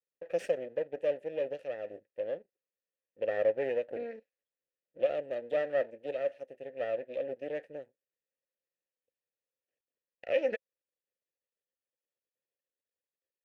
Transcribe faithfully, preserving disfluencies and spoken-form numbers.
كسر الباب بتاع الفيلا ودخل عليه، تمام، بالعربية ده كله. مم. لقى ان قام جه عمرو عبد الجليل قاعد حاطط رجل على رجل، قال له دي ركنة؟ ايه ده؟